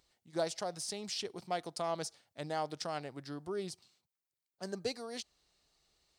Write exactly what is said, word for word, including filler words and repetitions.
You guys tried the same shit with Michael Thomas, and now they're trying it with Drew Brees. And the bigger issue